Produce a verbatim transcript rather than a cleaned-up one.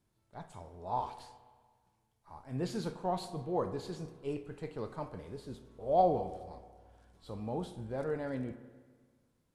That's a lot. Uh, and this is across the board. This isn't a particular company. This is all of them. So most veterinary